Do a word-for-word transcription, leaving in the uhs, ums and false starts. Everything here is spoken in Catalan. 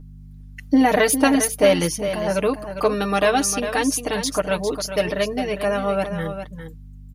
La resta d'esteles en cada grup commemorava cinc anys transcorreguts del regne de cada governant.